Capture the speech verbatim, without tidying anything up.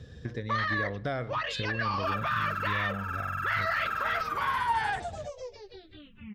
él tenía que ir a votar, según lo que digamos la,